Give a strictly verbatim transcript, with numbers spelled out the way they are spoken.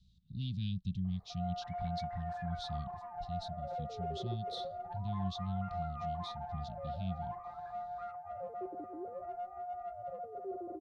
Leave out the direction, which depends upon foresight of possible future results, and there is no intelligence in present behavior.